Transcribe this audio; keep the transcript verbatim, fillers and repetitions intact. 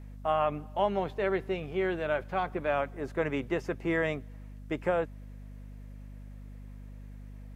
um, almost everything here that I've talked about is going to be disappearing because